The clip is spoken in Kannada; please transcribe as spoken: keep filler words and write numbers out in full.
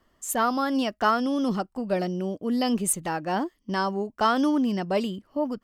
ಸಾಮಾನ್ಯ ಕಾನೂನು ಹಕ್ಕುಗಳನ್ನು ಉಲ್ಲಂಘಿಸಿದಾಗ ನಾವು ಕಾನೂನಿನ ಬಳಿ ಹೋಗುತ್ತೇವೆ.